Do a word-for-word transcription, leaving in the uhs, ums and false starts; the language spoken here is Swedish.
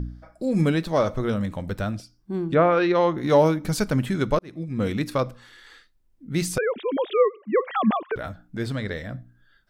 omöjligt att vara på grund av min kompetens. Mm. Jag, jag, jag kan sätta mitt huvud på att det är omöjligt för att vissa jobb måste jag kan det. Det är som är grejen.